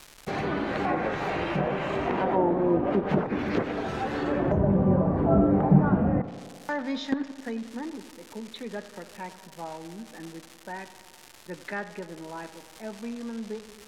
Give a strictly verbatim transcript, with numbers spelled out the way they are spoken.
Our vision statement is a culture that protects, values, and respects the God-given life of every human being.